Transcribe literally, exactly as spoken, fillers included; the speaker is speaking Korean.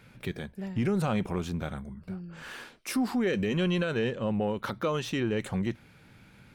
된 네. 이런 상황이 벌어진다는 겁니다. 음. 추후에 내년이나 내, 어, 뭐 가까운 시일 내에 경기